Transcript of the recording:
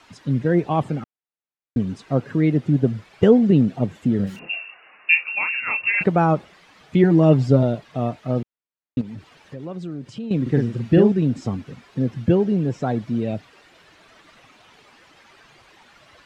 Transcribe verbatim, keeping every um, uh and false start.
and very often are created through the building of fear. Talk about fear loves a, a, a routine. It loves a routine because it's building something, and it's building this idea